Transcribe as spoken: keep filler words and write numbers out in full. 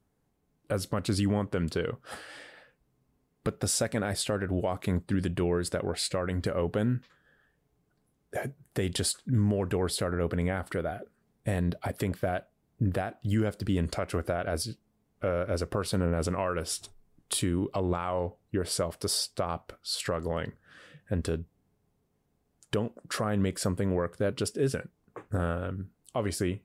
as much as you want them to. But the second I started walking through the doors that were starting to open, they just, more doors started opening after that. And I think that that you have to be in touch with that as uh, as a person and as an artist to allow yourself to stop struggling and to don't try and make something work that just isn't. Um, obviously,